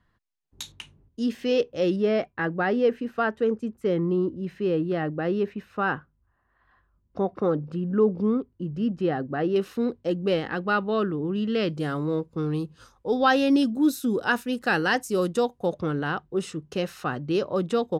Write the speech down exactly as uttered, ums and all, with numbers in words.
Ife ẹ̀yẹ àgbáyé FIFA twenty ten ní ife ẹ̀yẹ àgbáyé FIFA kọkàndínlógún ìdíje àgbáyé fún ẹgbẹ́ agbábọ́ọ̀lù orílẹ̀-èdè àwọn ọkùnrin. Ó wáyé ní Gúúsù Áfíríkà láti ọjọ́ kọkànlá oṣù kẹfà dé ọjọ́ kọkànlá